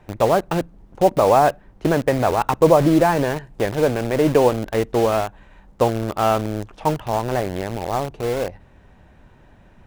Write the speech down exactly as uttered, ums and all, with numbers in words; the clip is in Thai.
แต่ว่าพวกแบบว่าที่มันเป็นแบบว่า upper body ได้นะอย่างถ้าเกิดมันไม่ได้โดนไอตัวตรงช่องท้องอะไรอย่างเงี้ยหมอว่าโอเค